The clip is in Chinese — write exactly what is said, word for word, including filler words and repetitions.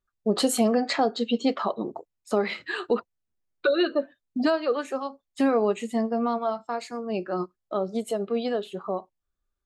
我之前跟 ChatGPT 讨论过，sorry，我对对对，你知道有的时候就是我之前跟妈妈发生那个呃意见不一的时候，